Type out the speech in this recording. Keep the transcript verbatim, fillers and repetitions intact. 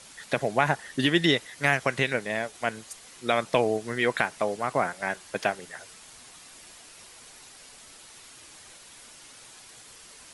แต่ผมว่าดีไม่ดีงานคอนเทนต์แบบนี้มันเรามันโตมันมีโอกาสโตมากกว่างานประจำอีกนะ